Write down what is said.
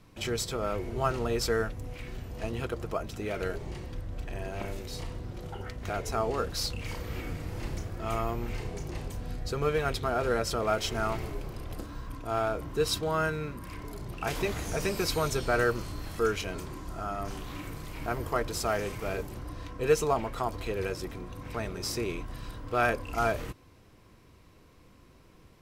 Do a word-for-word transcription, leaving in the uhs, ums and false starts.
to uh, one laser, and you hook up the button to the other, and that's how it works. Um, so moving on to my other S R latch now. Uh, this one, I think I think this one's a better version. Um, I haven't quite decided, but it is a lot more complicated, as you can plainly see. But uh,